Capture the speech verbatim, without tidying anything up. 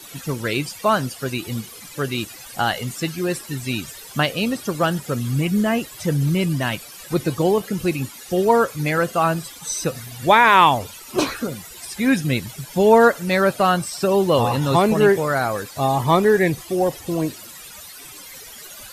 to raise funds for the in, for the uh, insidious disease. My aim is to run from midnight to midnight with the goal of completing four marathons. So- wow. Excuse me. Four marathons solo in those twenty-four hours. one hundred four point